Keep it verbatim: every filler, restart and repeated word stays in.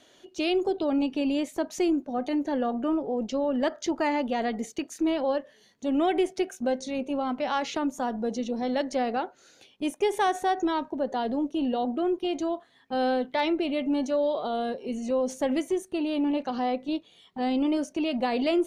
Chain को तोड़ने के लिए सबसे इम्पॉर्टेंट था लॉकडाउन, जो लग चुका है ग्यारह डिस्ट्रिक्ट्स में, और जो नौ डिस्ट्रिक्ट्स बच रही थी वहाँ पे आज शाम सात बजे जो है लग जाएगा। इसके साथ साथ मैं आपको बता दूं कि लॉकडाउन के जो टाइम पीरियड में जो इस जो सर्विसेज के लिए इन्होंने कहा है कि इन्होंने उसके लिए गाइडलाइंस